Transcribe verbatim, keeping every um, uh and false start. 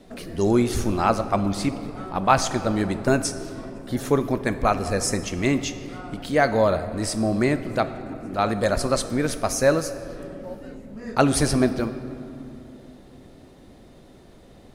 dois, FUNASA, para município abaixo de cinquenta mil habitantes, que foram contempladas recentemente e que agora, nesse momento da, da liberação das primeiras parcelas, a licenciamento